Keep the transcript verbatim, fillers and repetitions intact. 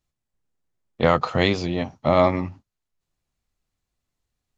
Ja, crazy. Ähm,